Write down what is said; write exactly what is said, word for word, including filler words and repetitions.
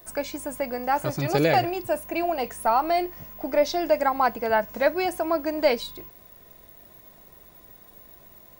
și să se gândească, să nu-ți permit să scriu un examen cu greșeli de gramatică, dar trebuie să mă gândești.